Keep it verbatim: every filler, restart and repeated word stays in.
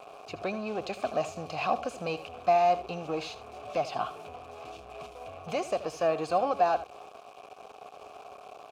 to bring you a different lesson to help us make bad English better. This episode is all about